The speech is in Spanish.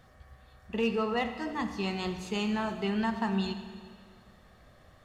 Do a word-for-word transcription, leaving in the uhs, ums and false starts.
Rigoberto nació en el seno de una familia